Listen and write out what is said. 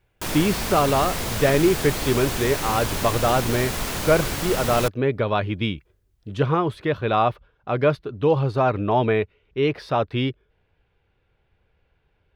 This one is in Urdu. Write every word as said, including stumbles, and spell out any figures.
تیس سالہ ڈینی فٹزسیمنز نے آج بغداد میں کرخ کی عدالت میں گواہی دی جہاں اس کے خلاف اگست دو ہزار نو میں ایک ساتھی